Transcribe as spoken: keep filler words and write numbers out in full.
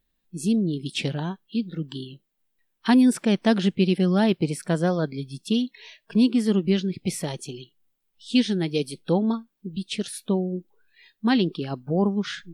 зимние вечера и другие. Анненская также перевела и пересказала для детей книги зарубежных писателей: «Хижина дяди Тома» Бичерстоу, «Маленький оборвуш»